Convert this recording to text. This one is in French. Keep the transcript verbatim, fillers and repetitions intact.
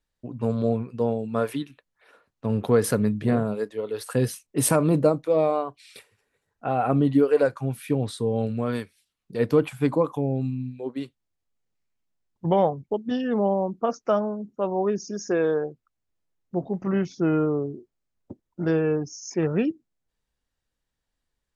dans mon, dans ma ville. Donc, ouais, ça m'aide bien Ouais. à réduire le stress et ça m'aide un peu à, à améliorer la confiance en moi-même. Et toi, tu fais quoi comme hobby? Bon, hobby, mon passe-temps favori ici, c'est beaucoup plus euh, les séries.